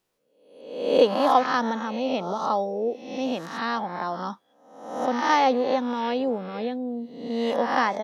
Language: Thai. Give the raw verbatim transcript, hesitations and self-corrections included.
สิ่งที่เขาทำมันทำให้เห็นว่าเขาไม่เห็นค่าของเราเนาะคนไข้อายุยังน้อยอยู่เนาะยังมีโอกาสจะ